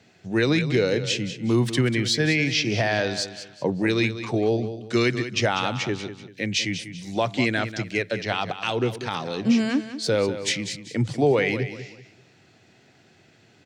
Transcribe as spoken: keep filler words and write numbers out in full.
really, really good. good. She, she moved, moved to a new, to a new city. city. She has, has a really, really cool, good, good job. job. She has, a, and she's, she's lucky, lucky enough, enough to get, get a job, job out of college. Mm-hmm. So, so she's employed. employed.